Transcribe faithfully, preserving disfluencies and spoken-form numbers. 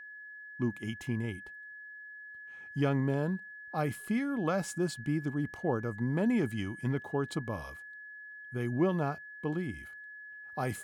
Luke eighteen eight. Young men, I fear lest this be the report of many of you in the courts above. They will not believe. I